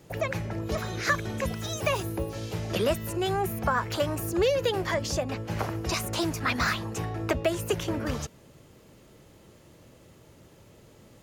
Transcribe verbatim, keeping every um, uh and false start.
Then you have to see this! Glistening, sparkling, smoothing potion. Just came to my mind. The basic ingredient.